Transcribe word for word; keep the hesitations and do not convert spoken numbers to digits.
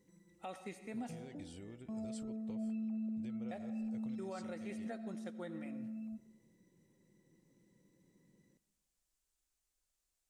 Els sistemes ho enregistra conseqüentment.